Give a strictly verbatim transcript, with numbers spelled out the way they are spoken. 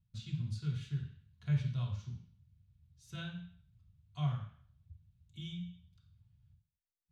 系统测试开始倒数，三、二、一。